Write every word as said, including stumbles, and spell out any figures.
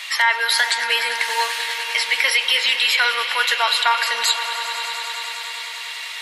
Sabio is such an amazing tool is because it gives you detailed reports about stocks and